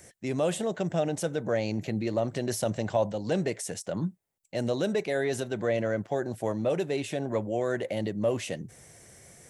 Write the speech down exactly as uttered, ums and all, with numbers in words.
The emotional components of the brain can be lumped into something called the limbic system, and the limbic areas of the brain are important for motivation, reward, and emotion.